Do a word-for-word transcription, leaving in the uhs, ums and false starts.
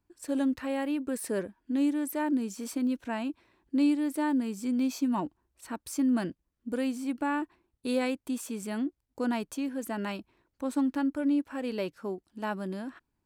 सोलोंथायारि बोसोर नैरोजा नैजिसेनिफ्राय नैरोजा नैजिनैसिमाव साबसिन मोन ब्रैजिबा एआइसिटिइजों गनायथि होजानाय फसंथानफोरनि फारिलाइखौ लाबोनो